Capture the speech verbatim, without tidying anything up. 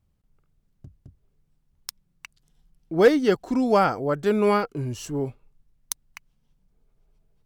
Wei yɛ kuruwa a wɔde noa nsuo.